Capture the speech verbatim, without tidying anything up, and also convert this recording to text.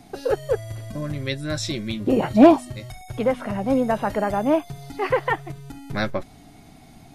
非常に珍しいミニですね。いいよね。好きですからね、みんな桜がね。まあやっぱ、